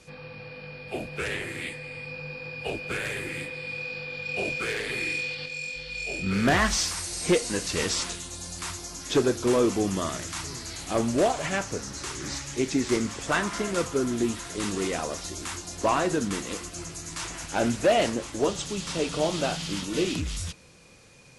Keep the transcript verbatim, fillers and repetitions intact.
Obey. Obey. Obey. Obey. Mass hypnotist to the global mind. And what happens is, it is implanting a belief in reality by the minute, and then once we take on that belief,